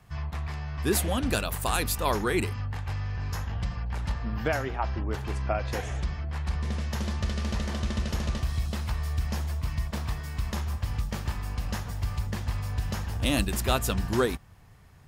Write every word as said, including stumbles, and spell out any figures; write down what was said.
This one got a five-star rating. Very happy with this purchase. And it's got some great